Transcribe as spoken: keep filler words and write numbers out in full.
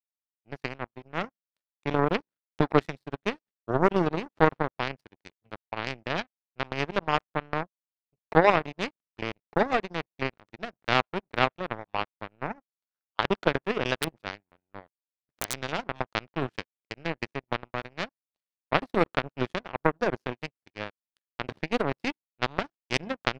என்ன செய்யணும் அப்படின்னா கீழே ஒரு டூ கொஸ்டின்ஸ் இருக்கு. ஒவ்வொரு இதுலையும் ஃபோர் ஃபோர் பாயிண்ட்ஸ் இருக்கு. இந்த பாயிண்ட்டை நம்ம எதில் மார்க் பண்ணோம்? Coordinate plane. கோஆர்டினேட் பிளேன் அப்படின்னா கிராஃப் கிராஃப்ல நம்ம மார்க் பண்ணோம். அதுக்கடுத்து எல்லாத்தையும் ஜாயின் பண்ணணும். ஃபைனலாக நம்ம கன்க்ளூஷன் என்ன டிசைட் பண்ண பாருங்க. What is your conclusion about the resulting figure? அந்த ஃபிகர் வச்சு நம்ம என்ன கன்க்ளூஷன்